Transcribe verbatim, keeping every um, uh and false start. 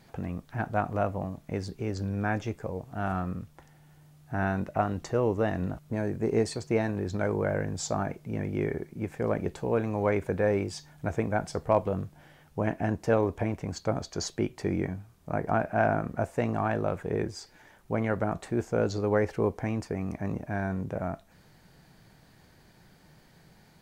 happening at that level is is magical. Um, and until then, you know, it's just the end is nowhere in sight. You know, you you feel like you're toiling away for days, and I think that's a problem. When, until the painting starts to speak to you. Like I, um, a thing I love is when you're about two thirds of the way through a painting and and uh,